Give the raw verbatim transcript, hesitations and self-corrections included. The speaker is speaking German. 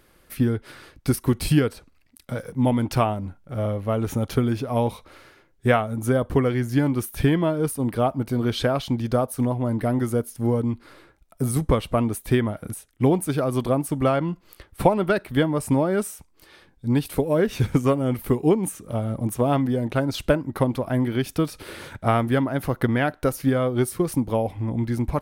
viel diskutiert äh, momentan, äh, weil es natürlich auch ja, ein sehr polarisierendes Thema ist und gerade mit den Recherchen, die dazu nochmal in Gang gesetzt wurden, ein super spannendes Thema ist. Lohnt sich also dran zu bleiben. Vorneweg, wir haben was Neues, nicht für euch, sondern für uns. Und zwar haben wir ein kleines Spendenkonto eingerichtet. Wir haben einfach gemerkt, dass wir Ressourcen brauchen, um diesen Podcast